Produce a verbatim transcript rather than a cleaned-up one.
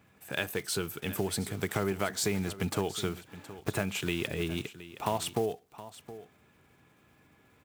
ethics of enforcing the COVID vaccine. There's been talks of potentially a passport